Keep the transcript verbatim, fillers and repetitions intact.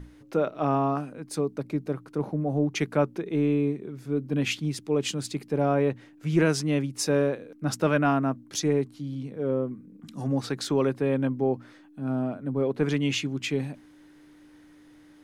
a co taky trochu mohou čekat i v dnešní společnosti, která je výrazně více nastavená na přijetí eh, homosexuality nebo, eh, nebo je otevřenější vůči